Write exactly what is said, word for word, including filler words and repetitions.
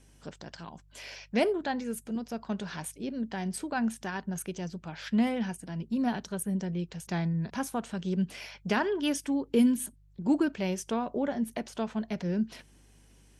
Zugriff da drauf. Wenn du dann dieses Benutzerkonto hast, eben mit deinen Zugangsdaten, das geht ja super schnell, hast du deine E-Mail-Adresse hinterlegt, hast dein Passwort vergeben, dann gehst du ins Google Play Store oder ins App Store von Apple